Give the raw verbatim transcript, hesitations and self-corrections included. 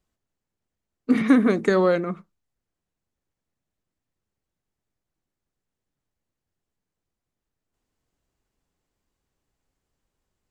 Qué bueno.